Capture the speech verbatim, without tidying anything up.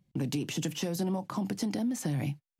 The Deep should have chosen a more competent emissary.